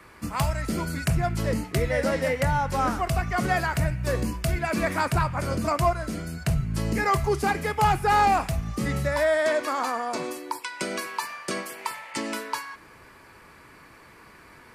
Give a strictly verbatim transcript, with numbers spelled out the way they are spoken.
Ahora es suficiente y le doy de llama. No importa que hable la gente y la vieja zapa nuestros amores. Quiero escuchar qué pasa. Sistema.